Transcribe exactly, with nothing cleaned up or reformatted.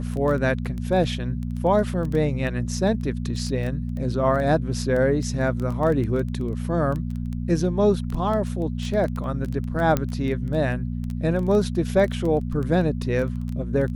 for that confession, far from being an incentive to sin, as our adversaries have the hardihood to affirm, is a most powerful check on the depravity of men and a most effectual preventative of their